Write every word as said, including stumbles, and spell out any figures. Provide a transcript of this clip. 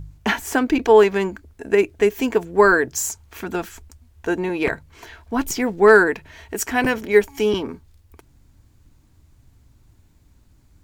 Some people even, they, they think of words for the the new year. What's your word? It's kind of your theme.